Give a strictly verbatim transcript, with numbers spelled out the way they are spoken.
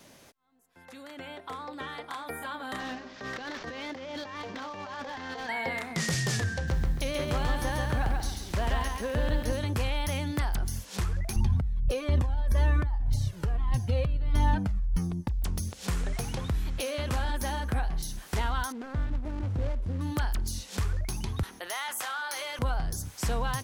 Doing it all night, all summer. Gonna spend it like no other. It was a crush, but I couldn't, couldn't get enough. It was a rush, but I gave it up. It was a crush, now I'm not gonna get too much. But that's all it was, so I